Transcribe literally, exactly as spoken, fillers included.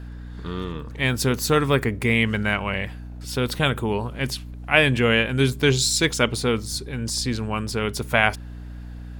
Mm. And so it's sort of like a game in that way. So it's kind of cool. It's I enjoy it. And there's there's six episodes in season one, so it's a fast